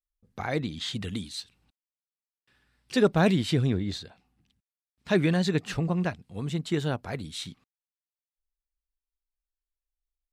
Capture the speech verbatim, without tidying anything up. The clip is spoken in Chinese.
百里奚的例子。这个百里奚很有意思，他原来是个穷光蛋。我们先介绍一下百里奚。